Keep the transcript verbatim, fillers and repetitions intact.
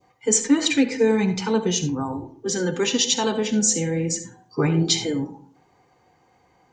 His first recurring television role was in the British television series Grange Hill.